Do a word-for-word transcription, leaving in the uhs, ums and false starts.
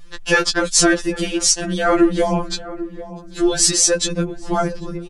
Catch outside the gates in the outer yard. Ulysses said to them quietly,